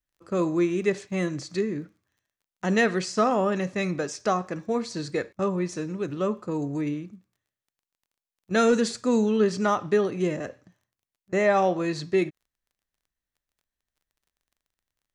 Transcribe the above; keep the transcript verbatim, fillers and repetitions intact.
Co weed if hens do. I never saw anything but stock and horses get poisoned with loco weed. No, the school is not built yet. They're always big